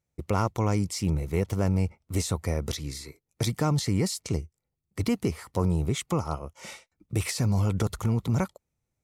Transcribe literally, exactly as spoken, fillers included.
vyplápolajícími větvemi vysoké břízy. Říkám si, jestli, kdybych po ní vyšplhal, bych se mohl dotknout mraku.